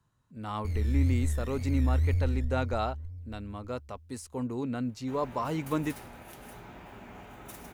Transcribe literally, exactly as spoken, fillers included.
ನಾವ್ ಡೆಲ್ಲಿಲಿ ಸರೋಜಿನಿ ಮಾರ್ಕೆಟ್ಟಲ್ಲಿದ್ದಾಗ ನನ್ ಮಗ ತಪ್ಪಿಸ್ಕೊಂಡು ನನ್ ಜೀವ ಬಾಯಿಗ್ ಬಂದಿತ್ತು.